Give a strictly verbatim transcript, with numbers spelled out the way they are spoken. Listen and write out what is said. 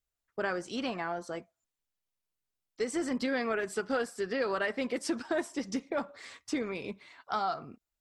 what I was eating, I was like, this isn't doing what it's supposed to do, what I think it's supposed to do to me. Um,